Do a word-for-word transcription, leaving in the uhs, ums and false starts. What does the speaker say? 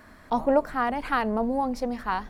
อ๋อคุณลูกค้าได้ทานมะม่วงใช่ไหมคะ